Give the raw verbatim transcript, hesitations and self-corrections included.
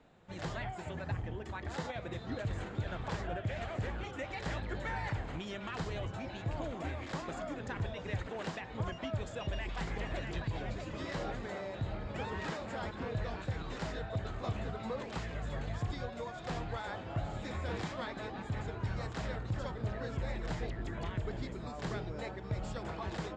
Relaxing so that I can look like I swear, but if you ever see me in a fight with a bear, hit me, nigga, help the bear. Me and my whales, we be cool, nigga. But see, you the type of nigga that's going to the back room and beat yourself and act like you don't take it. Yeah, man. Cause a real tycoon don't take this shit from the club to the moon. Still North Star ride, six hundred striking, some B S Cherry, choking the wrist and the finger. But keep it loose around the neck and make sure the whole shit